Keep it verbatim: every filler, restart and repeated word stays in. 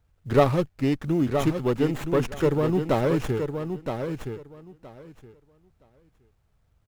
ગ્રાહક કેકનું ઇચ્છિત વજન સ્પષ્ટ કરવાનું ટાળે છે.